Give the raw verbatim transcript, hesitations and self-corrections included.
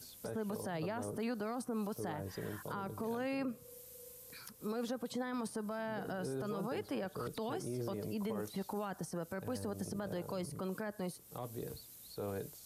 боце. Я стаю дорослим боце. А коли ми вже починаємо себе становити як хтось, от ідентифікувати себе, приписувати себе до якоїсь конкретної